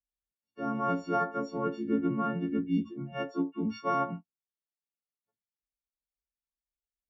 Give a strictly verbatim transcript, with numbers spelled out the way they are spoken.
Damals lag das heutige Gemeindegebiet im Herzogtum Schwaben.